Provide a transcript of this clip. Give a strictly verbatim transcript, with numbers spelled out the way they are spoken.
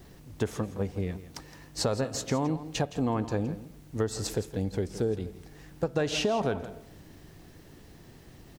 differently here. So that's John chapter nineteen, verses fifteen through thirty. But they shouted,